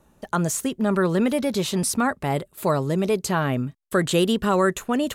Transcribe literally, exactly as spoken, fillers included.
on the Sleep Number limited edition smart bed for a limited time. For J D Power twenty